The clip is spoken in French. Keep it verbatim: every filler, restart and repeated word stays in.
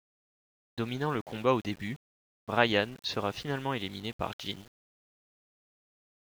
Dominant le combat au début, Bryan sera finalement éliminé par Jin.